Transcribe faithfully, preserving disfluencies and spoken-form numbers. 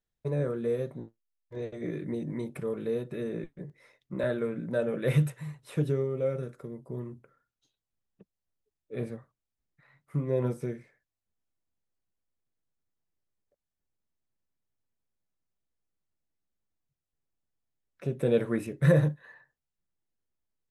de O L E D, eh, mi- micro L E D, eh, nano, nano L E D. Yo, yo, la verdad, como con eso. No, no sé. Que tener juicio.